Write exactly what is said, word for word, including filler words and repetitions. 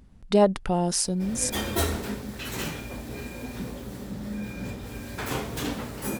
Dead persons.